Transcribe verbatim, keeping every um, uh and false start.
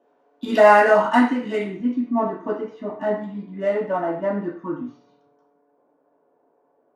Il a alors intégré les équipements de protection individuelle dans la gamme de produits.